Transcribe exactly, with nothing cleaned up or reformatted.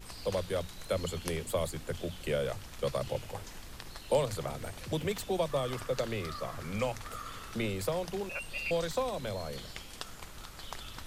ovat ja tämmöiset, niin saa sitten kukkia ja jotain popcorn. Onhan se vähän näin. Mut miksi kuvataan just tätä Miisaa? No, Miisa on tunne nuori saamelainen.